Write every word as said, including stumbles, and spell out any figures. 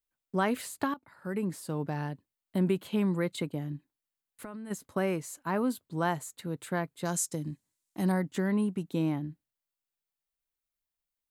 Life stopped hurting so bad and became rich again. From this place, I was blessed to attract Justin, and our journey began.